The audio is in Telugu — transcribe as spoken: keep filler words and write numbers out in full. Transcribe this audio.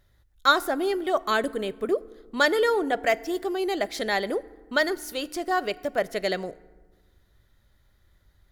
ఆ సమయంలో ఆడుకునేప్పుడు మనలో ఉన్న ప్రత్యేకమైన లక్షణాలను మనం స్వేచ్ఛగా వ్యక్తపరచగలము.